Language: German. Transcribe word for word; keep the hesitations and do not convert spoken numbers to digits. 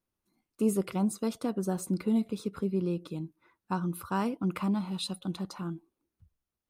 Diese Grenzwächter besaßen königliche Privilegien, waren frei und keiner Herrschaft untertan.